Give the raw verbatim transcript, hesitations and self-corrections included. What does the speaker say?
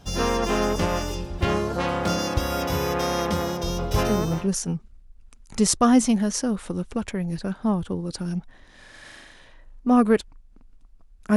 Still would listen, despising herself for the fluttering at her heart all the time. Margaret,